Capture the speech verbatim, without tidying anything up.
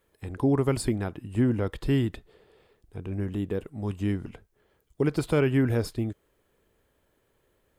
En god och välsignad julhögtid när det nu lider mot jul. Och lite större julhälsning.